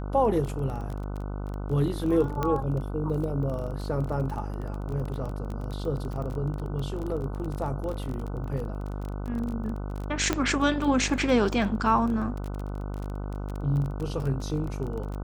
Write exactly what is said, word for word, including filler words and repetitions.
爆裂出来，我一直没有朋友他们烘的那么像蛋挞一样，我也不知道怎么设置它的温度，我是用那个空气炸锅去烘焙的。嗯，那是不是温度设置的有点高呢？嗯，不是很清楚，